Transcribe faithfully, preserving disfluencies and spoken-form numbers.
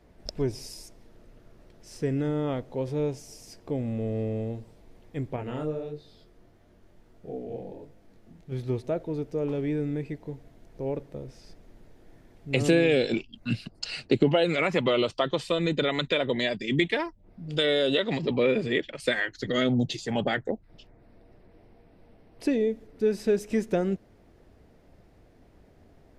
Pues cena cosas como empanadas o pues los tacos de toda la vida en México, tortas. No, Este, disculpa la ignorancia, pero los tacos son literalmente la comida típica de allá, como se puede decir. O sea, se come muchísimo taco. sí, pues es que están